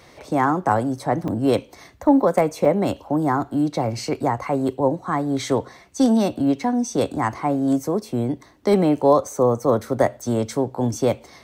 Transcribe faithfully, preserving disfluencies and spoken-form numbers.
平阳岛裔传统乐通过在全美弘扬与展示亚太裔文化艺术，纪念与彰显亚太裔族群对美国所做出的杰出贡献，